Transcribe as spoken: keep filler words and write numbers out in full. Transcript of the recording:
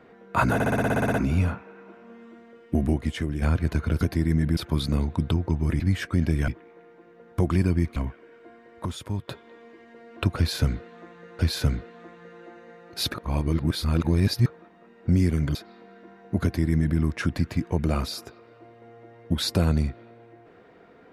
Ananija. Ubogi čevljar je takrat, katerim je bil spoznal, kdo govori viško in dejal. Pogledal je kjav. Gospod, tukaj sem, kaj sem. Speval gusal gojesti, miren glas, v katerem je bilo čutiti oblast. Vstani.